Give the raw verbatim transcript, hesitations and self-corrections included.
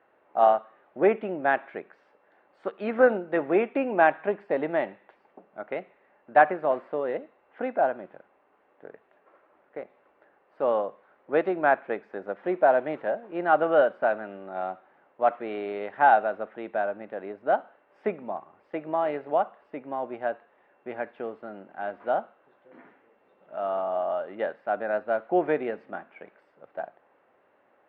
uh, weighting matrix. So, even the weighting matrix element, okay, that is also a free parameter to it. Okay. So, weighting matrix is a free parameter. In other words, I mean uh, what we have as a free parameter is the sigma. Sigma is what? Sigma we had we had chosen as the uh, yes, I mean as the covariance matrix of that.